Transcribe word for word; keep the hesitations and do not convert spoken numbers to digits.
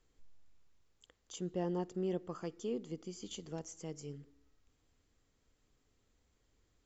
чемпионат мира по хоккею две тысячи двадцать один